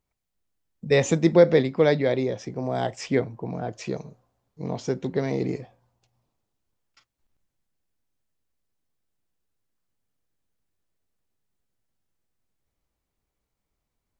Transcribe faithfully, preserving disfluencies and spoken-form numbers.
De ese tipo de películas yo haría, así como de acción, como de acción. No sé tú qué me dirías.